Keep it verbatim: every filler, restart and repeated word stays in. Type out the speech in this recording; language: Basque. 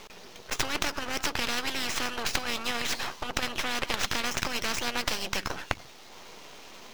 Zuetako batzuk erabili izan duzu inoiz OpenThread euskarazko idazlanak egiteko.